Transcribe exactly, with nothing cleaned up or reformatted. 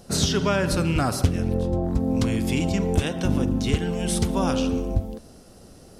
сшибаются насмерть. Мы видим это в отдельную скважину.